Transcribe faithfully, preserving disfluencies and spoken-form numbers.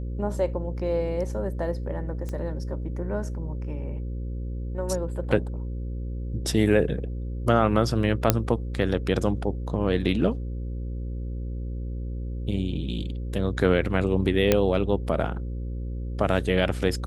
no sé, como que eso de estar esperando que salgan los capítulos, como que no me gusta Pe- tanto. Sí, le- bueno, al menos a mí me pasa un poco que le pierdo un poco el hilo y tengo que verme algún video o algo para, para llegar fresco.